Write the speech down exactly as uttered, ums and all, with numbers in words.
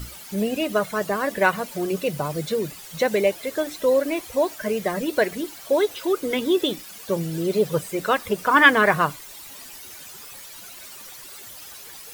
मेरे वफादार ग्राहक होने के बावजूद जब इलेक्ट्रिकल स्टोर ने थोक खरीदारी पर भी कोई छूट नहीं दी तो मेरे गुस्से का ठिकाना न रहा।